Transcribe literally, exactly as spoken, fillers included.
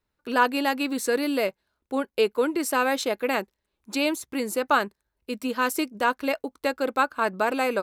लागीं लागीं विसरिल्ले पूण एकुणतीसाव्या शेंकड्यांत जेम्स प्रिन्सॅपान इतिहासीक दाखले उक्ते करपाक हातभार लायलो.